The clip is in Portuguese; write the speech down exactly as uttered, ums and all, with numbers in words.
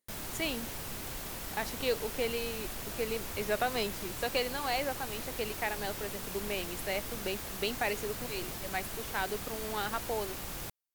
Sim. Acho que o que ele. O que ele. Exatamente. Só que ele não é exatamente aquele caramelo, por exemplo, do meme, certo? Bem, bem parecido com ele. É mais puxado pra uma raposa.